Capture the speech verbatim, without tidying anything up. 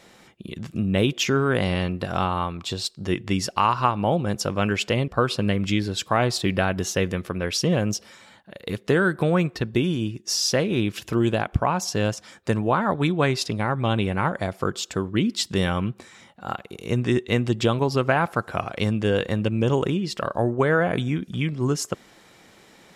nature and um, just the, these aha moments of understanding a person named Jesus Christ who died to save them from their sins. If they're going to be saved through that process, then why are we wasting our money and our efforts to reach them uh, in the in the jungles of Africa, in the in the Middle East, or, or where you you list the